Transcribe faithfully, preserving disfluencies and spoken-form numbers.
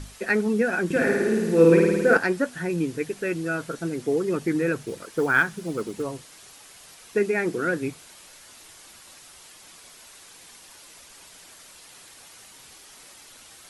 Anh không nhớ anh trước anh vừa mới tức là anh rất hay nhìn thấy cái tên uh, Thợ Săn Thành Phố, nhưng mà phim đấy là của châu Á chứ không phải của châu Âu. Tên tiếng Anh của nó là gì?